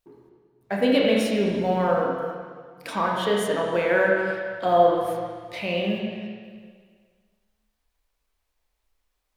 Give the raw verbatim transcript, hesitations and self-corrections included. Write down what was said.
I think it makes you more conscious and aware of pain.